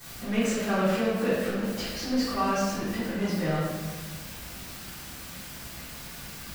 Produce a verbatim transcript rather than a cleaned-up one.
It makes the fellow feel good from the tips of his claws to the tip of his bill.